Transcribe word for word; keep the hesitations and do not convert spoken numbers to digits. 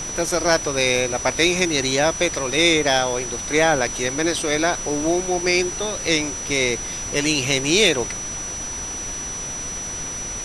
hace rato de la parte de ingeniería petrolera o industrial aquí en Venezuela, hubo un momento en que el ingeniero